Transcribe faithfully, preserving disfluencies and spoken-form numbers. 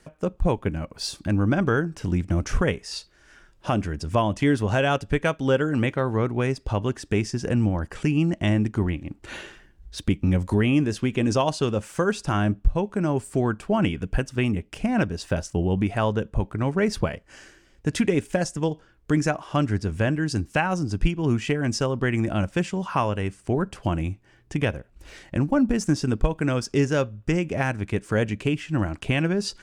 the Poconos. And remember to leave no trace. Hundreds of volunteers will head out to pick up litter and make our roadways, public spaces, and more clean and green. Speaking of green, this weekend is also the first time Pocono four twenty, the Pennsylvania Cannabis Festival, will be held at Pocono Raceway. The two-day festival brings out hundreds of vendors and thousands of people who share in celebrating the unofficial holiday four twenty together. And one business in the Poconos is a big advocate for education around cannabis